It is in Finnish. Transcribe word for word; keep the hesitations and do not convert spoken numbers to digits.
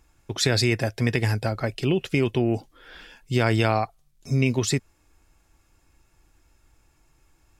siitä, että mitenköhän tämä kaikki lutviutuu ja, ja niin kuin sit